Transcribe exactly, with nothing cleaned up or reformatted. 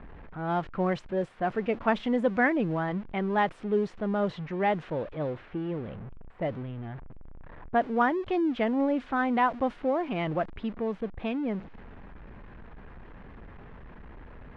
Of course, the suffragette question is a burning one, and lets loose the most dreadful ill-feeling, said Lena. But one can generally find out beforehand what people's opinions